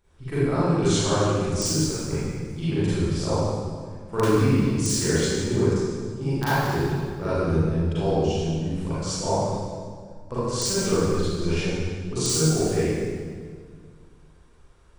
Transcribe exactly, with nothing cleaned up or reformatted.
He could not have described it consistently, even to himself, for indeed he scarcely knew it. He acted rather than indulged in reflex thought. But the center of his position was simple faith.